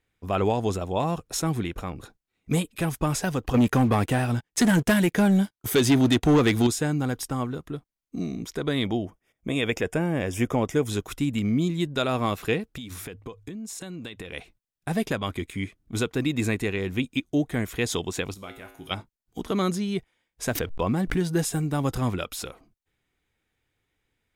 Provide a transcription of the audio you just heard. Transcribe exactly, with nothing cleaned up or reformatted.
valoir vos avoirs sans vous les prendre. Mais quand vous pensez à votre premier compte bancaire, tu sais, dans le temps à l'école, là, vous faisiez vos dépôts avec vos scènes dans la petite enveloppe. Là. Hum, c'était bien beau. Mais avec le temps, ce vieux compte-là vous a coûté des milliers de dollars en frais, puis vous ne faites pas une scène d'intérêt. Avec la Banque Q, vous obtenez des intérêts élevés et aucun frais sur vos services bancaires courants. Autrement dit, ça fait pas mal plus de scènes dans votre enveloppe, ça.